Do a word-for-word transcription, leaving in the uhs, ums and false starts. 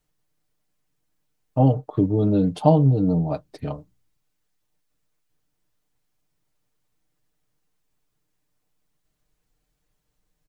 어, 그분은 처음 듣는 것 같아요.